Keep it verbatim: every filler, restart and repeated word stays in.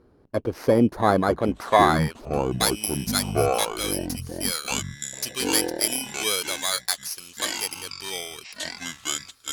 At the same time, I contrive or I use my motto interference to prevent any word of our action from getting abroad.